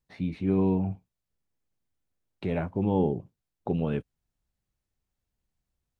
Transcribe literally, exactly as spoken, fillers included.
ejercicio que era como, como de